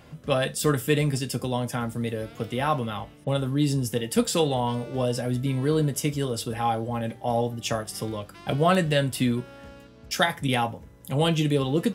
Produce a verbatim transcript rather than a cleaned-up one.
but sort of fitting because it took a long time for me to put the album out. One of the reasons that it took so long was I was being really meticulous with how I wanted all of the charts to look. I wanted them to track the album. I wanted you to be able to look at